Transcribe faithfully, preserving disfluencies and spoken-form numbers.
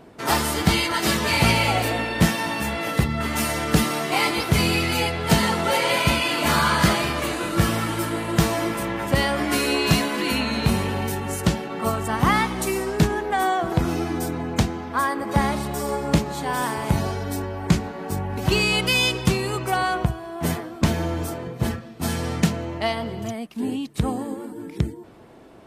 And you make me talk